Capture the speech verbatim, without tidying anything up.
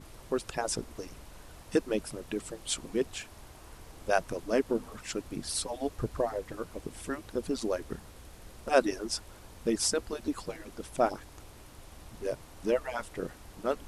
or tacitly, it makes no difference which, that the laborer should be sole proprietor of the fruit of his labor. That is, they simply declared the fact that thereafter none